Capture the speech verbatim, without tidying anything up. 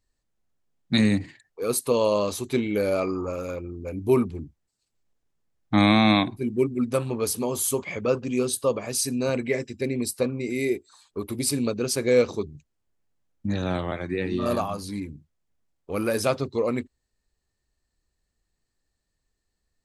ايه. يا اسطى، صوت ال- ال- ال- البلبل. اه. صوت البلبل ده اما بسمعه الصبح بدري يا اسطى، بحس ان انا رجعت تاني مستني ايه، اتوبيس المدرسه جاي ياخدني. يا ولدي والله ايام. العظيم. ولا اذاعه القران